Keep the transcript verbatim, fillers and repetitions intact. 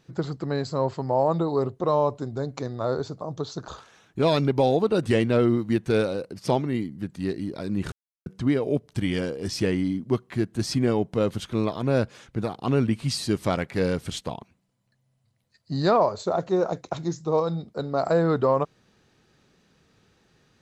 Dit is wat mense nou vir maande oor praat en dink en nou is dit amper stuk. Ja, en behalwe dat jy nou weet uh, saam in die weet jy in die twee optree is jy ook te sien op uh, verskillende ander met ander liedjies sover ek uh, verstaan. Ja, so ek ek ek is daar in in my eie hoedanigheid